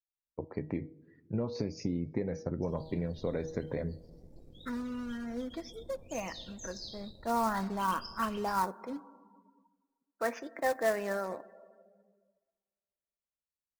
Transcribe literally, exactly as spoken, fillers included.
objetivo. No sé si tienes alguna opinión sobre este tema. Mm, yo siento que respecto a la, al arte, pues sí creo que ha habido